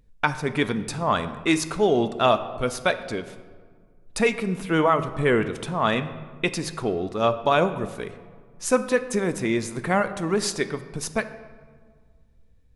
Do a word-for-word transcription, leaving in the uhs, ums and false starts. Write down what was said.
at a given time is called a perspective. Taken throughout a period of time, it is called a biography. Subjectivity is the characteristic of perspective.